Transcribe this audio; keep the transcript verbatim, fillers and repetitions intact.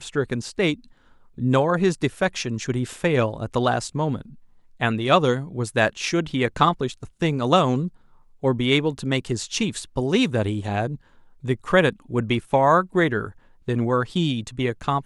stricken state, nor his defection should he fail at the last moment. And the other was that should he accomplish the thing alone, or be able to make his chiefs believe that he had, the credit would be far greater than were he to be accomplished